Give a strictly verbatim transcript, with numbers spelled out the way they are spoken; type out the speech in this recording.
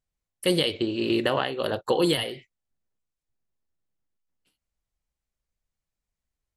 Cái giày thì đâu ai gọi là cổ giày.